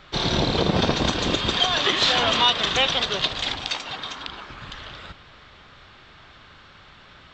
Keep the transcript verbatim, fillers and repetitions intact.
Welcome to